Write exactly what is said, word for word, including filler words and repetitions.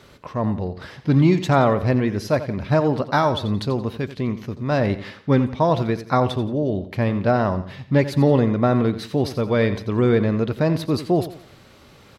crumble. The new tower of Henry the Second held out until the fifteenth of May, when part of its outer wall came down. Next morning the Mamluks forced their way into the ruin, and the defence was forced